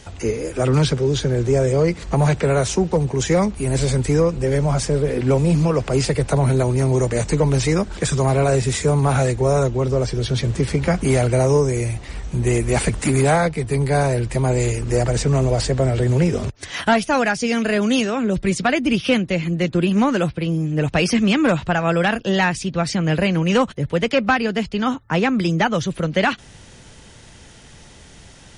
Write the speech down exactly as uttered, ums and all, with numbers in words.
Eh, la reunión se produce en el día de hoy, vamos a esperar a su conclusión y en ese sentido debemos hacer lo mismo los países que estamos en la Unión Europea. Estoy convencido que se tomará la decisión más adecuada de acuerdo a la situación científica y al grado de, de, de afectividad que tenga el tema de, de aparecer una nueva cepa en el Reino Unido. A esta hora siguen reunidos los principales dirigentes de turismo de los, de los países miembros para valorar la situación del Reino Unido después de que varios destinos hayan blindado sus fronteras